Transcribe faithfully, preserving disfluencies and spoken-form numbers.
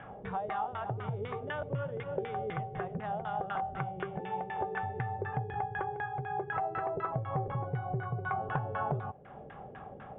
हयाती नगुर की सख्याती